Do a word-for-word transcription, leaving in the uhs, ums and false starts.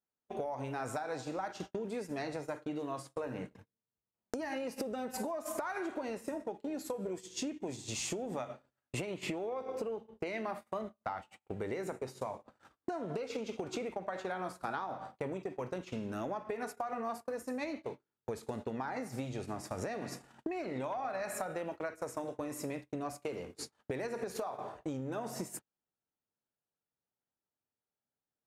ocorrem nas áreas de latitudes médias aqui do nosso planeta. E aí, estudantes, gostaram de conhecer um pouquinho sobre os tipos de chuva? Gente, outro tema fantástico, beleza, pessoal? Não deixem de curtir e compartilhar nosso canal, que é muito importante não apenas para o nosso crescimento, pois quanto mais vídeos nós fazemos, melhor essa democratização do conhecimento que nós queremos. Beleza, pessoal? E não se